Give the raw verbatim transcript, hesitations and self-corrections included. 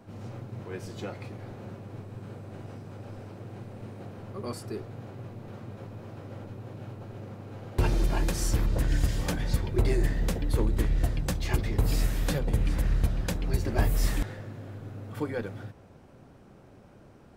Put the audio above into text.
Where's the jacket? I lost it. That's, that's what we do. That's what we do. Champions. Champions. Where's the bags? I thought you had them.